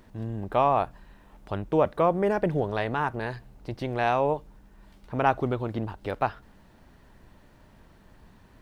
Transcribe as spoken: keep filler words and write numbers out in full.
อืมก็ผลตรวจก็ไม่น่าเป็นห่วงอะไรมากนะจริงๆแล้วธรรมดาคุณเป็นคนกินผักเยอะป่ะ